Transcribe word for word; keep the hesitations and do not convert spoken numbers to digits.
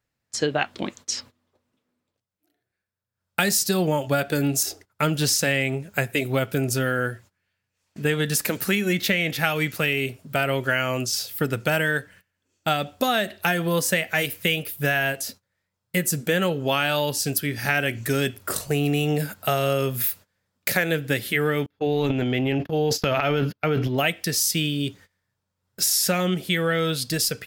to that point. I still want weapons. I'm just saying, I think weapons are, they would just completely change how we play Battlegrounds for the better. Uh, but I will say, I think that it's been a while since we've had a good cleaning of kind of the hero pool and the minion pool. So I would, I would like to see some heroes disappear